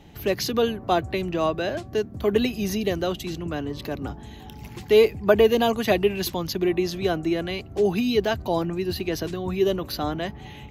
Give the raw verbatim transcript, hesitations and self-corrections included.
Flexible part time job है तो थोड़े लिए ईजी रहिंदा उस चीज़ नूं मैनेज करना। तो बट ये नाल कुछ एडिड रिस्पोंसिबिलिटीज़ भी आंदियां ने, उही इहदा कॉन भी तुसीं कह सकदे हो, उही इहदा नुकसान है